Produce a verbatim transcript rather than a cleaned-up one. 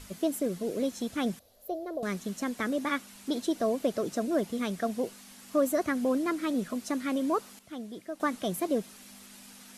Phiên xử vụ Lê Chí Thành, sinh năm một nghìn chín trăm tám mươi ba, bị truy tố về tội chống người thi hành công vụ. Hồi giữa tháng bốn năm hai nghìn không trăm hai mươi mốt, Thành bị cơ quan cảnh sát điều